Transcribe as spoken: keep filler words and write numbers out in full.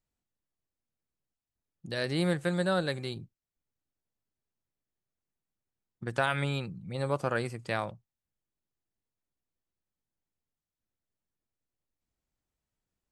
ده قديم الفيلم ده ولا جديد؟ بتاع مين مين البطل الرئيسي بتاعه؟